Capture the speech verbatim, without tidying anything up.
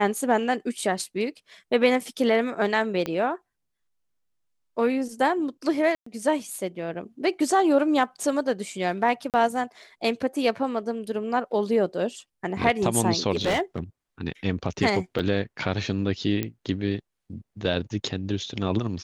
Kendisi benden üç yaş büyük ve benim fikirlerime önem veriyor. O yüzden mutlu ve güzel hissediyorum. Ve güzel yorum yaptığımı da düşünüyorum. Belki bazen empati yapamadığım durumlar oluyordur. Hani her Tam insan onu gibi. soracaktım. Hani empati He. yapıp böyle karşındaki gibi derdi kendi üstüne alır mısın?